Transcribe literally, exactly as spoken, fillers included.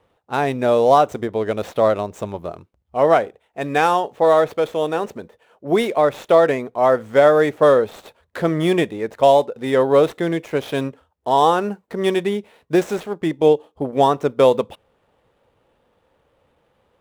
I know lots of people are going to start on some of them. All right, and now for our special announcement. We are starting our very first community. It's called the Orozco Nutrition On Community. This is for people who want to build a